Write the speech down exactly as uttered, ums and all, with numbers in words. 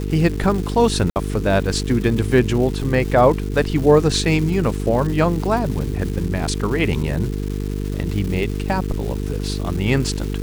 He had come close enough for that astute individual to make out that he wore the same uniform young Gladwin had been masquerading in, and he made capital of this on the instant.